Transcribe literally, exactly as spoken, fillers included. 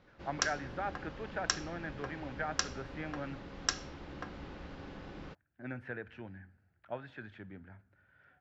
am realizat că tot ceea ce noi ne dorim în viață găsim în, în înțelepciune. Auziți ce zice Biblia?